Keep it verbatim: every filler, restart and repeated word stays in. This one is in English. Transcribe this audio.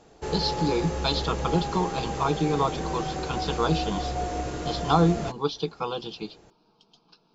This view, based on political and ideological considerations, has no linguistic validity.